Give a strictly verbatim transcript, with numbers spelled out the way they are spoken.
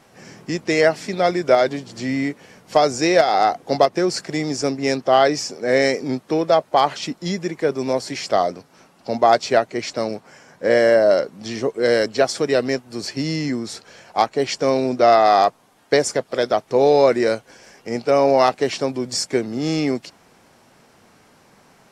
e tem a finalidade de fazer a, combater os crimes ambientais é, em toda a parte hídrica do nosso estado. Combate a questão é, de, é, de assoreamento dos rios, a questão da pesca predatória, então a questão do descaminho.